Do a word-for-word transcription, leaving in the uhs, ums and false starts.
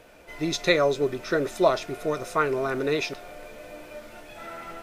These tails will be trimmed flush before the final lamination.